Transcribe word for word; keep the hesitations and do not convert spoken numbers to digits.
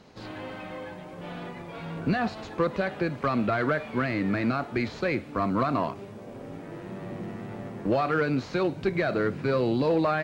Nests protected from direct rain may not be safe from runoff. Water and silt together fill low-lying